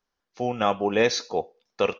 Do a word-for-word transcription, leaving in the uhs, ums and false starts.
funambulesco